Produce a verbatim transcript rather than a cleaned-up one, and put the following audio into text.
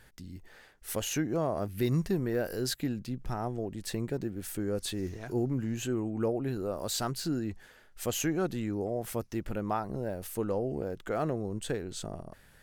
De forsøger at vente med at adskille de par, hvor de tænker, det vil føre til ja. åbenlyse ulovligheder, og samtidig forsøger de jo over for departementet at få lov at gøre nogle undtagelser.